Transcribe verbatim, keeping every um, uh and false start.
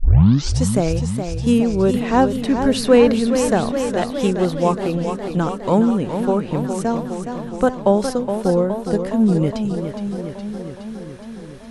To say, he would have to persuade himself that he was walking not only for himself, but also for the community.